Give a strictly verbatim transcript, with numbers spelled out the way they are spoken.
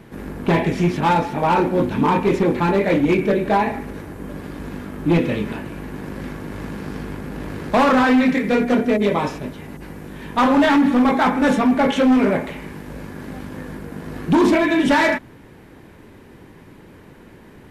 क्या किसी सवाल को धमाके से उठाने का यही तरीका है? ये तरीका नहीं। और राजनीतिक दल करते हैं, ये बात सच है। अब उन्हें हम समक, अपने समकक्ष में रखें। दूसरे दिन शायद